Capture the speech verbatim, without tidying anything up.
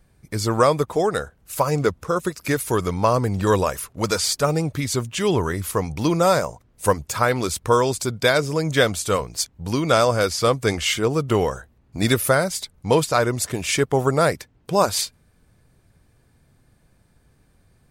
is around the corner. Find the perfect gift for the mom in your life with a stunning piece of jewelry from Blue Nile. From timeless pearls to dazzling gemstones, Blue Nile has something she'll adore. Need it fast? Most items can ship overnight. Plus,